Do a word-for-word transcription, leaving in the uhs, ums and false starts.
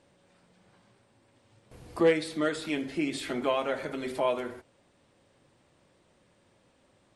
Grace, mercy, and peace from God our Heavenly Father